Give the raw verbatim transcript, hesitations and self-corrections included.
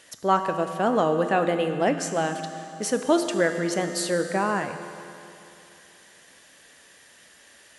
This block of a fellow without any legs left is supposed to represent Sir Guy.